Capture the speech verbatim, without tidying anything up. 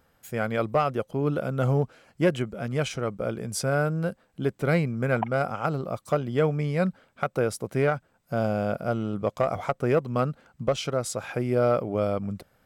يعني البعض يقول أنه يجب أن يشرب الإنسان لترين من الماء على الأقل يوميا حتى يستطيع البقاء أو حتى يضمن بشرة صحية ومنتعشة.